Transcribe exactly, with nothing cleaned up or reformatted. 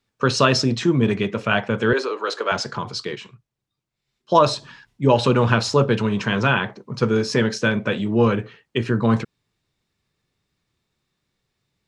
precisely to mitigate the fact that there is a risk of asset confiscation. Plus, you also don't have slippage when you transact to the same extent that you would if you're going through